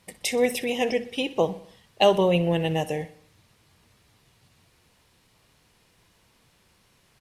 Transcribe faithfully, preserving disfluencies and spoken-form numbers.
two or three hundred people elbowing one another.